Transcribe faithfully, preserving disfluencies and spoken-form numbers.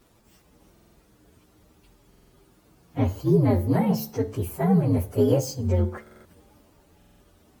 Афина знает, что ты самый настоящий друг.